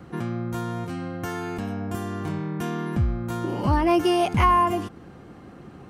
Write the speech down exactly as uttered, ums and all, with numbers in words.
Wanna get out of